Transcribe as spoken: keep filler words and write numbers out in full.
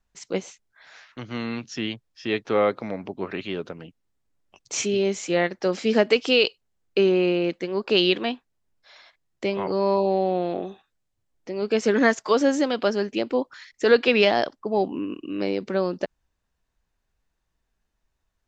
después. Ujú, sí, sí actuaba como un poco rígido también. Sí, es cierto. Fíjate que eh, tengo que irme. Oh, Tengo, tengo que hacer unas cosas, se me pasó el tiempo. Solo quería como medio preguntar.